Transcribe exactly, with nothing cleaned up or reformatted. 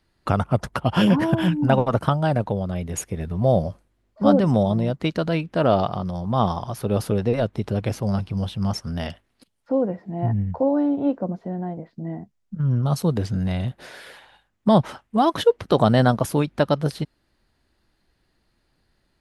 かなとか あそんなこと考えなくもないですけれども、まあうでも、あの、やですね。っていただいたら、あの、まあ、それはそれでやっていただけそうな気もしますね。そうですね。うん。公園いいかもしれないですね。うん、まあそうですね。まあ、ワークショップとかね、なんかそういった形